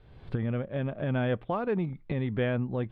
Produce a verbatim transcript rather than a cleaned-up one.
thing, and and and I applaud any any band like